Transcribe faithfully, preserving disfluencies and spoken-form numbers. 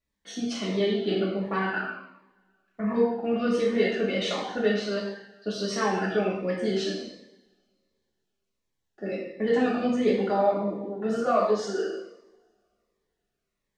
T 产业一点都不发达，然后工作机会也特别少，特别是就是像我们这种国际生，对，而且他们工资也不高，我我不知道就是